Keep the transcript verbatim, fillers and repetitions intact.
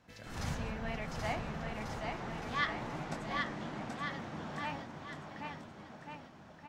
See you later today? See you later today? Later yeah. Today? Yeah. Yeah. Okay. Okay. Okay. Okay.